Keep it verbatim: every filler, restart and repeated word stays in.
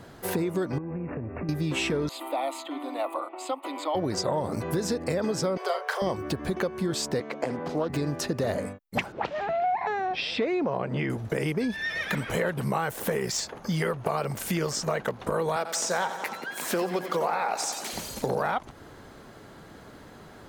Favorite movies and T V shows faster than ever. Something's always on. Visit Amazon dot com to pick up your stick and plug in today. Shame on you, baby. Compared to my face, your bottom feels like a burlap sack filled with glass. Wrap?